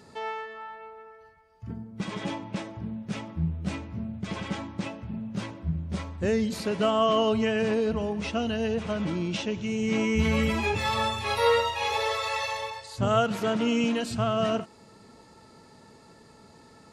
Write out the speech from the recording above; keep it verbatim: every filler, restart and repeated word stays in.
ای صدای روشن همیشگی، سرزمین سر